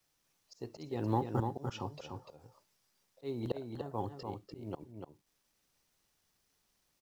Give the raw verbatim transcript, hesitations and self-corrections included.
C'est également un bon chanteur, et il a inventé une langue.